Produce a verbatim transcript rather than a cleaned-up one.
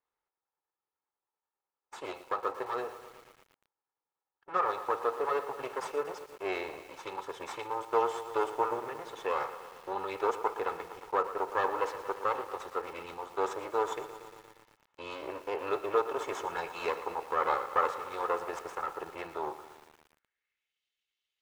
Sí, en cuanto al tema de... No, no, en cuanto al tema de publicaciones, eh, hicimos eso, hicimos dos, dos volúmenes, o sea, uno y dos, porque eran veinticuatro fábulas en total, entonces lo dividimos doce y doce, y el, el, el otro sí es una guía como para, para señoras, ves, que están aprendiendo